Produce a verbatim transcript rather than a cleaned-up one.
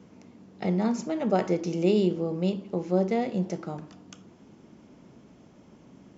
announcement about the delay were made over the intercom